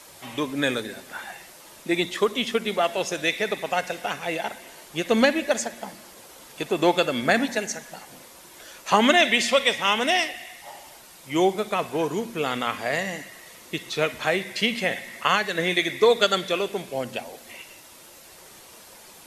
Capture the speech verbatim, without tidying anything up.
डूबने लग जाता है। लेकिन छोटी छोटी बातों से देखें तो पता चलता है हाँ यार ये तो मैं भी कर सकता हूँ, ये तो दो कदम मैं भी चल सकता हूँ। हमने विश्व के सामने योग का वो रूप लाना है कि चल भाई ठीक है आज नहीं लेकिन दो कदम चलो तुम पहुंच जाओगे।